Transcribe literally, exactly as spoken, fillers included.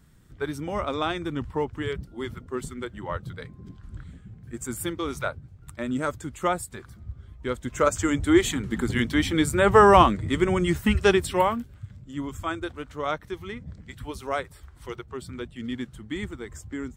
that is more aligned and appropriate with the person that you are today. It's as simple as that. And you have to trust it. You have to trust your intuition, because your intuition is never wrong. Even when you think that it's wrong, you will find that retroactively it was right for the person that you needed to be, for the experience